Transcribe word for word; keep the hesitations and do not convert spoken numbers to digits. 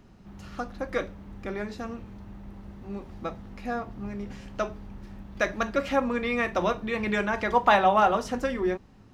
ถ้าถ้าเกิดแกเลี้ยงฉันแบบแค่มื้อนี้แต่แต่มันก็แค่มื้อนี้ไงแต่ว่าเดือนไงเดือนหน้าแกก็ไปแล้วอะแล้วฉันจะอยู่ยัง